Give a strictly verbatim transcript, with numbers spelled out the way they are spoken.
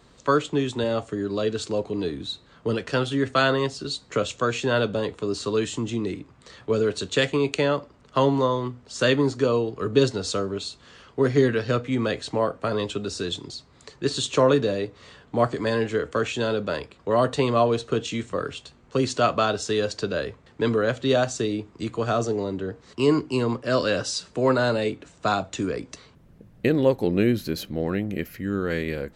First News Now for your latest local news. When it comes to your finances, trust First United Bank for the solutions you need. Whether it's a checking account, home loan, savings goal, or business service, we're here to help you make smart financial decisions. This is Charlie Day, Market Manager at First United Bank, where our team always puts you first. Please stop by to see us today. Member F D I C, Equal Housing Lender, N M L S four nine eight five two eight. In local news this morning, if you're a, a